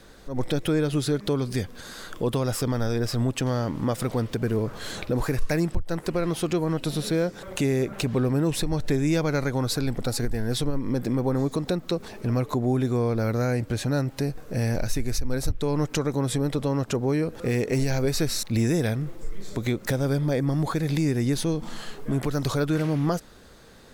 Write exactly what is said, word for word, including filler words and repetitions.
La oportunidad esto debería suceder todos los días o todas las semanas, debería ser mucho más, más frecuente, pero la mujer es tan importante para nosotros, para nuestra sociedad, que, que por lo menos usemos este día para reconocer la importancia que tienen. Eso me, me, me pone muy contento. El marco público, la verdad, es impresionante, eh, así que se merecen todo nuestro reconocimiento, todo nuestro apoyo. Eh, ellas a veces lideran, porque cada vez más hay más mujeres líderes y eso es muy importante. Ojalá tuviéramos más.